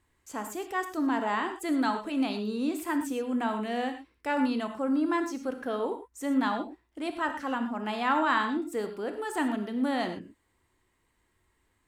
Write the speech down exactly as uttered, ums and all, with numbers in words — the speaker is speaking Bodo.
सासे कास्ट'मारआ जोंनाव फैनायनि सानसे उनावनो गावनि नखरनि मानसिफोरखौ जोंनाव रेफार खालामहरनायाव आं जोबोद मोजां मोनदोंमोन।